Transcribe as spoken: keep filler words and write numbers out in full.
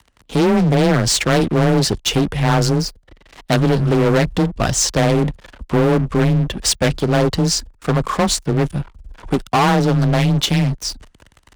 Here and there are straight rows of cheap houses, evidently erected by staid, broad-brimmed speculators from across the river, with eyes on the main chance.